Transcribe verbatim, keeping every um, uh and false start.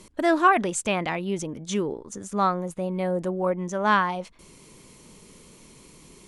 but they'll hardly stand our using the jewels as long as they know the warden's alive.